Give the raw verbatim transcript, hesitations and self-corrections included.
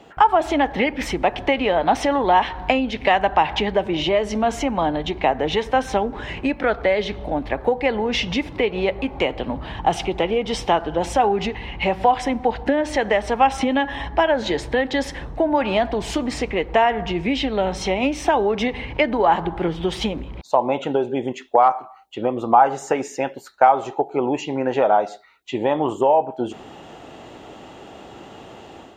A vacina tríplice bacteriana celular é indicada a partir da vigésima semana de cada gestação e protege contra coqueluche, difteria e tétano. A Secretaria de Estado da Saúde reforça a importância dessa vacina para as gestantes, como orienta o subsecretário de Vigilância em Saúde, Eduardo Prosdocimi. Somente em dois mil e vinte e quatro tivemos mais de seiscentos casos de coqueluche em Minas Gerais. Tivemos óbitos